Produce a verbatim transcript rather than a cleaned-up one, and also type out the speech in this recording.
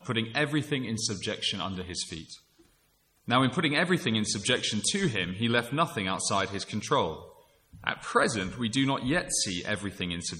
putting everything in subjection under his feet. Now, in putting everything in subjection to him, he left nothing outside his control. At present, we do not yet see everything in subjection.